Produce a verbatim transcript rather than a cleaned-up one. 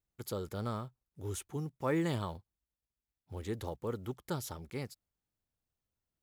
चलतना घुस्पून पडलें हांव. म्हजें धोंपर दुखता सामकेंच.